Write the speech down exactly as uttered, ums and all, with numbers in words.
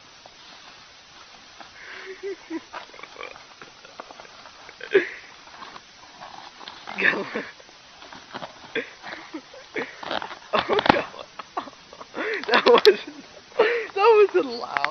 Go. Oh no. That was that wasn't loud.